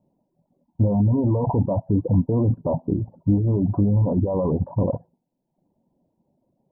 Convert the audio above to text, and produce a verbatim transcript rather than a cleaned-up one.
There are many local buses and village buses, usually green or yellow in color.